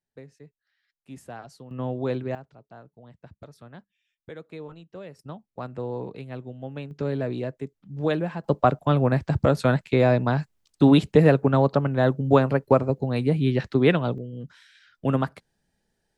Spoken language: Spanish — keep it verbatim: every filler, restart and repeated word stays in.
veces quizás uno vuelve a tratar con estas personas, pero qué bonito es, ¿no? Cuando en algún momento de la vida te vuelves a topar con alguna de estas personas que además tuviste de alguna u otra manera algún buen recuerdo con ellas y ellas tuvieron algún, uno más